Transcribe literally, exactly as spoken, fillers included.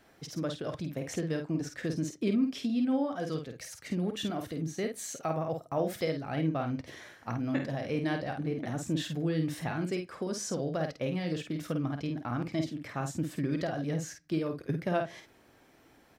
Zum Beispiel auch die Wechselwirkung des Küssens im Kino, also das Knutschen auf dem Sitz, aber auch auf der Leinwand an. Und da erinnert er an den ersten schwulen Fernsehkuss. Robert Engel, gespielt von Martin Armknecht, und Carsten Flöter alias Georg Uecker,